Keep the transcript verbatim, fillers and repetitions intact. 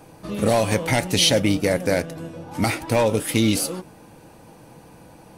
راه پرت شبی گردد مهتاب خیز